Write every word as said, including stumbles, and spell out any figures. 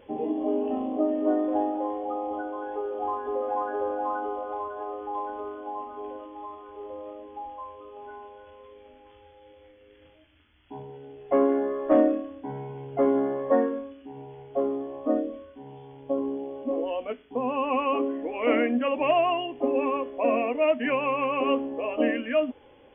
Sogno il volto, paradiso,